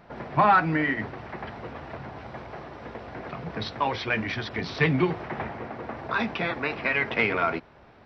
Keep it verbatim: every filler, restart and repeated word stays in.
Pardon me. Verdammtes ausländisches Gesindel. I can't make head or tail out of you.